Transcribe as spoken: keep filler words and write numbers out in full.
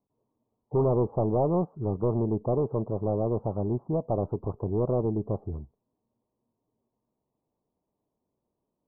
Una vez salvados, los dos militares son trasladados a Galicia para su posterior rehabilitación.